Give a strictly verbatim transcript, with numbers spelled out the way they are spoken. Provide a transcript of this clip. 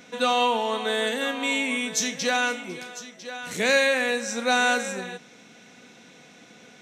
دانه می چکد خضر از